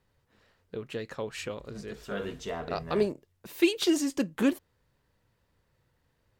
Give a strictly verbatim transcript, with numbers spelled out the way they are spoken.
Little J. Cole shot as if throw the jab in uh, there. I mean, features is the good